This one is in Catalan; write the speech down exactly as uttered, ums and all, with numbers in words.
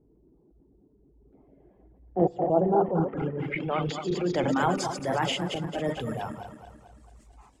Es forma omplint filons hidrotermals de baixa temperatura.